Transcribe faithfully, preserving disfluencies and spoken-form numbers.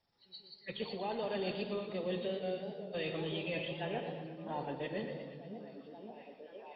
Aquí jugando ahora en mi equipo que he vuelto de cuando llegué aquí a Italia, a Valverde.